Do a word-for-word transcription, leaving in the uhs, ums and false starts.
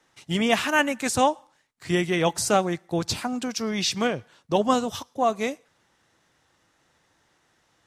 이미 하나님께서 그에게 역사하고 있고 창조주이심을 너무나도 확고하게